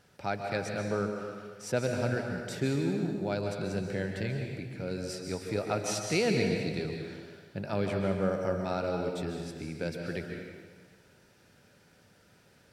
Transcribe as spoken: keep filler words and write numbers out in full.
podcast number seven hundred two, Why Listen to Zen Parenting, because you'll feel outstanding if you do. And always remember our motto, which is the best predictor